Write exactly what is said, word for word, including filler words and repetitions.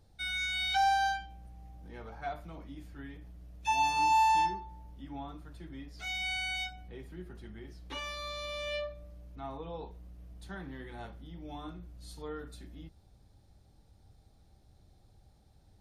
Then you have a half note E three, one, two, E one for two beats, A three for two beats. Now a little turn here, you're going to have E one slurred to E